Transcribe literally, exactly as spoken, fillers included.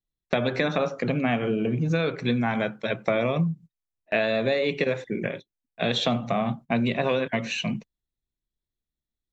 طب كده خلاص اتكلمنا على الفيزا واتكلمنا على الط- الطيران. آه بقى ايه كده في ال- الشنطة؟ اه هدي هاخدك معاك في الشنطة.